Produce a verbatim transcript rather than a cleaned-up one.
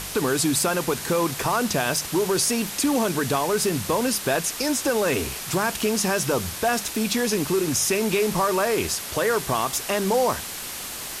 Customers who sign up with code CONTEST will receive two hundred dollars in bonus bets instantly. DraftKings has the best features, including same-game parlays, player props, and more.